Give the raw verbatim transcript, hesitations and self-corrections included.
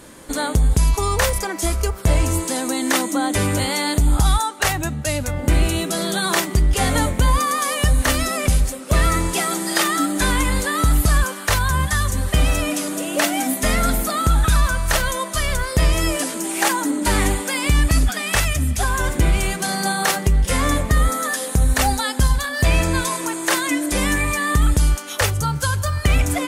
Who's gonna take your place? There ain't nobody better. Oh baby, baby, we belong together, baby. Work out love, I lost a part of me. It's still so hard to believe. Come back, baby, please, 'cause we belong together. Who am I gonna lean on when times get rough? Who's gonna talk to me?